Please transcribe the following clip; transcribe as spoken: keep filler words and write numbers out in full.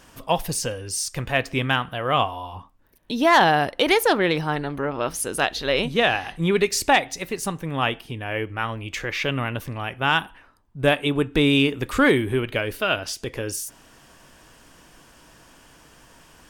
officers compared to the amount there are. Yeah, it is a really high number of officers, actually. Yeah, and you would expect, if it's something like, you know, malnutrition or anything like that, that it would be the crew who would go first, because